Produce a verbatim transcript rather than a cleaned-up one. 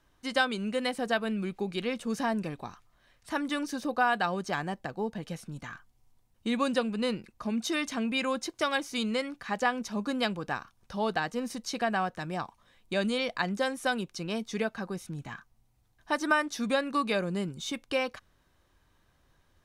지점 인근에서 잡은 물고기를 조사한 결과 삼중수소가 나오지 않았다고 밝혔습니다. 일본 정부는 검출 장비로 측정할 수 있는 가장 적은 양보다 더 낮은 수치가 나왔다며 연일 안전성 입증에 주력하고 있습니다. 하지만 주변국 여론은 쉽게